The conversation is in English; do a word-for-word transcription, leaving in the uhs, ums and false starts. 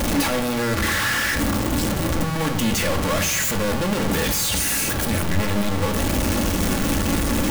tinier, more detailed brush for the, the little bits. Yeah, we're going to need both.